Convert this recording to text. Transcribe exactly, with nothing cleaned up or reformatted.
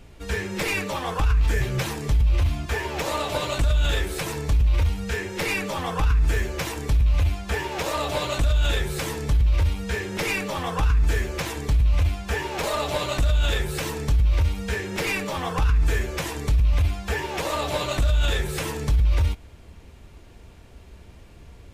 He's gonna rock. All of all the times. He's gonna rock. All of all the times. He's gonna rock. All of all the times. He's gonna rock. All of all the times.